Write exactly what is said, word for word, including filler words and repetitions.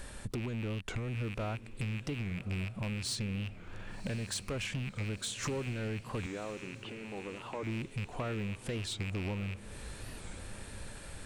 at the window turned her back indignantly on the scene. An expression of extraordinary cordiality came over the haughty, inquiring face of the woman.